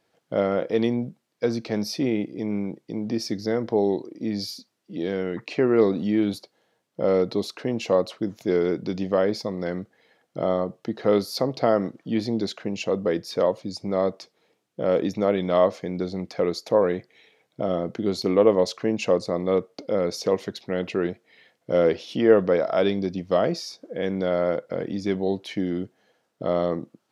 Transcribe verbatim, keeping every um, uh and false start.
Uh, and in as you can see in in this example, is uh, Kirill used uh, those screenshots with the the device on them uh, because sometimes using the screenshot by itself is not uh, is not enough and doesn't tell a story uh, because a lot of our screenshots are not uh, self-explanatory. Uh, here, by adding the device, and uh, uh, is able to um,